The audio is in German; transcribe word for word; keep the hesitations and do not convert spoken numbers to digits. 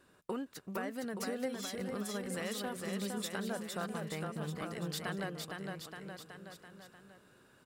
Und weil wir natürlich in unserer Gesellschaft in diesen Standardkörpern denken und in Standard, Standard, Standard, Standard, Standard, Standard.